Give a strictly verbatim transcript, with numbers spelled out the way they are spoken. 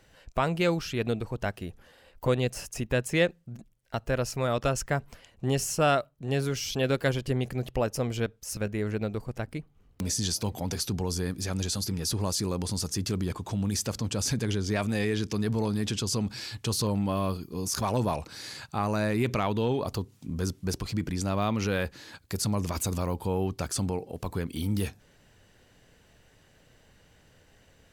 Punk je už jednoducho taký. Koniec citácie. A teraz moja otázka. Dnes sa, dnes už nedokážete myknúť plecom, že svet je už jednoducho taký? Myslím, že z toho kontextu bolo zjavné, že som s tým nesúhlasil, lebo som sa cítil byť ako komunista v tom čase, takže zjavné je, že to nebolo niečo, čo som, čo som schvaľoval. Ale je pravdou, a to bez, bez pochyby priznávam, že keď som mal dvadsaťdva rokov, tak som bol, opakujem, inde.